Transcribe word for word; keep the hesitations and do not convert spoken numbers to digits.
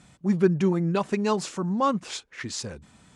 "We've been doing nothing else for months," she said.